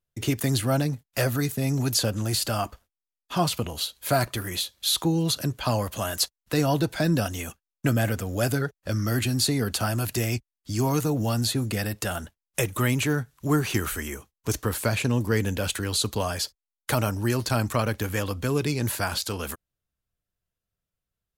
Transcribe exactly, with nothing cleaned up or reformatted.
To keep things running, everything would suddenly stop. Hospitals, factories, schools, and power plants, they all depend on you. No matter the weather, emergency, or time of day, you're the ones who get it done. At Grainger, we're here for you with professional-grade industrial supplies. Count on real-time product availability and fast delivery.